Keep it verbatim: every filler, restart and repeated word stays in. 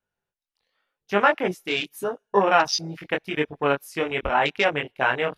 Jamaica Estates ora ha significative popolazioni ebraiche americane ortodosse.